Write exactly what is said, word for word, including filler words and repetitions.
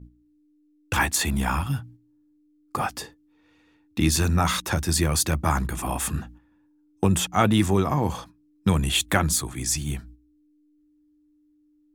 Dreizehn Jahre? Gott, diese Nacht hatte sie aus der Bahn geworfen. Und Adi wohl auch, nur nicht ganz so wie sie.